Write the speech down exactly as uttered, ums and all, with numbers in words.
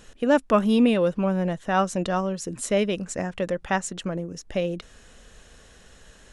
He left Bohemia with more than a thousand dollars in savings after their passage money was paid.